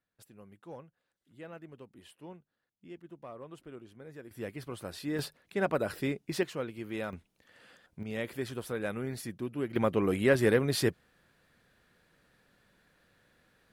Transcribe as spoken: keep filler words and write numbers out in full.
αστυνομικών για να αντιμετωπιστούν οι επί του παρόντος περιορισμένες διαδικτυακές προστασίες και να απανταχθεί η σεξουαλική βία. Μια έκθεση του Αυστραλιανού Ινστιτούτου Εγκληματολογίας διερεύνησε